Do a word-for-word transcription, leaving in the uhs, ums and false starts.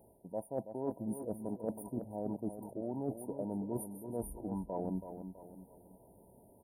Die Wasserburg ließ er von Gottfried Heinrich Krohne zu einem Lustschloss umbauen.